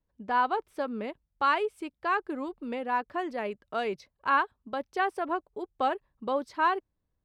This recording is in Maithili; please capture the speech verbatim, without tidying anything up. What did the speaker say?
दावतसबमे पाइ सिक्काक रूपमे राखल जाइत अछि आ बच्चासभक ऊपर बौछार